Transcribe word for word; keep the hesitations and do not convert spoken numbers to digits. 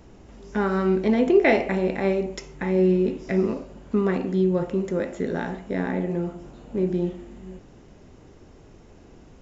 um and I think I I I I I'm might be working towards it lah ya I don't know maybe